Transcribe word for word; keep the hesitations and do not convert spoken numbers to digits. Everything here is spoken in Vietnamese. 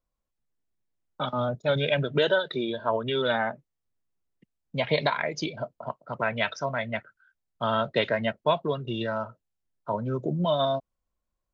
Ờ, Theo như em được biết á, thì hầu như là nhạc hiện đại ấy chị, hoặc, hoặc hoặc là nhạc sau này, nhạc ờ, kể cả nhạc pop luôn thì ờ, hầu như cũng ờ,